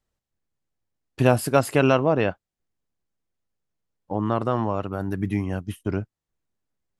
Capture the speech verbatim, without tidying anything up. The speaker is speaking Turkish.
Plastik askerler var ya. Onlardan var bende bir dünya bir sürü.